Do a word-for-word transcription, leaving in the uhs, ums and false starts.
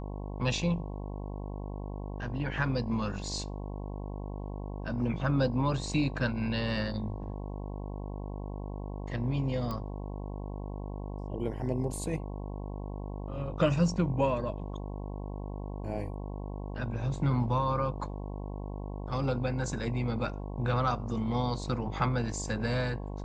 ماشي. قبل محمد مرسي قبل محمد مرسي كان كان مين يا قبل محمد مرسي؟ كان حسني مبارك. ايوه قبل حسني مبارك هقول لك بقى الناس القديمة بقى، جمال عبد الناصر ومحمد السادات.